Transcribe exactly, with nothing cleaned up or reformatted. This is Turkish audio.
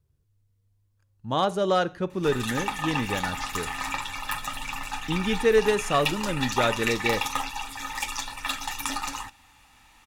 Mağazalar kapılarını yeniden açtı. İngiltere'de salgınla mücadelede